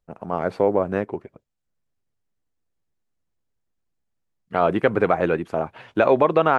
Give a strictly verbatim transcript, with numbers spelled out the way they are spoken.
مع عصابة هناك وكده. اه دي كانت بتبقى حلوه دي بصراحه. لا وبرضه انا